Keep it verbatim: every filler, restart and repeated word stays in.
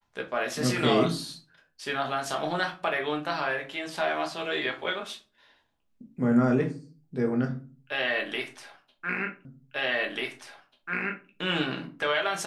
¿Te parece si Ok, nos, si nos lanzamos unas preguntas a ver quién sabe más sobre videojuegos? bueno, dale, de una. Eh, listo. Eh, listo. Mm, Te voy a lanzar